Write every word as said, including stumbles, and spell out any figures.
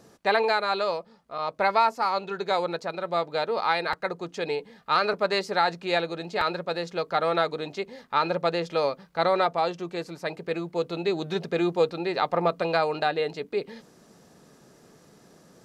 తెలంగాణలో ప్రవాస ఆంధ్రుడిగా ఉన్న చంద్రబాబు గారు ఆయన అక్కడ కూర్చొని ఆంధ్రప్రదేశ్ రాజకీయాల గురించి, ఆంధ్రప్రదేశ్లో కరోనా గురించి, ఆంధ్రప్రదేశ్లో కరోనా పాజిటివ్ కేసుల సంఖ్య పెరిగిపోతుంది, ఉధృతి పెరిగిపోతుంది, అప్రమత్తంగా ఉండాలి అని చెప్పి